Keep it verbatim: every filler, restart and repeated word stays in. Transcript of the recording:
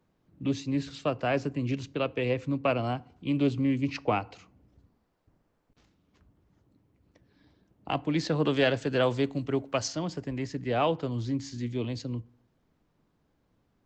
dos sinistros fatais atendidos pela P R F no Paraná em dois mil e vinte e quatro. A Polícia Rodoviária Federal vê com preocupação essa tendência de alta nos índices de violência no